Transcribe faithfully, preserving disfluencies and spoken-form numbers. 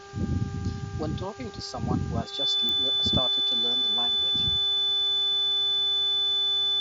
When talking to someone who has just l- started to learn the language,